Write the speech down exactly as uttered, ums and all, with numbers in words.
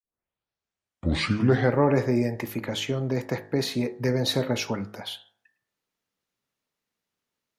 Posibles errores de identificación de esta especie deben ser resueltas.